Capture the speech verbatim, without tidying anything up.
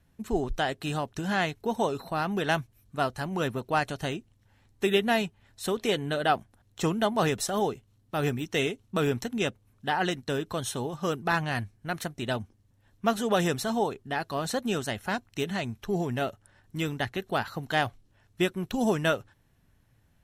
Chính phủ tại kỳ họp thứ hai Quốc hội khóa mười lăm vào tháng mười vừa qua cho thấy, tính đến nay, số tiền nợ đọng, trốn đóng bảo hiểm xã hội, bảo hiểm y tế, bảo hiểm thất nghiệp đã lên tới con số hơn ba nghìn năm trăm tỷ đồng. Mặc dù bảo hiểm xã hội đã có rất nhiều giải pháp tiến hành thu hồi nợ, nhưng đạt kết quả không cao. Việc thu hồi nợ